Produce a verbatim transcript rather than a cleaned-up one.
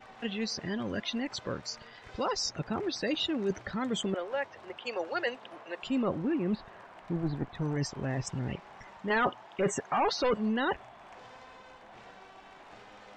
strategists and election experts, plus a conversation with Congresswoman-elect Nikema Williams, who was victorious last night. Now, it's also not